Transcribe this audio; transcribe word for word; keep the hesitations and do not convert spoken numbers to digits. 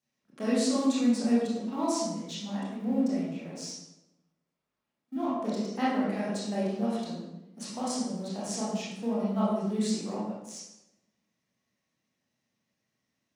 Those saunterings over to the parsonage might be more dangerous. Not that it ever occurred to Lady Lufton as possible that her son should fall in love with Lucy Roberts.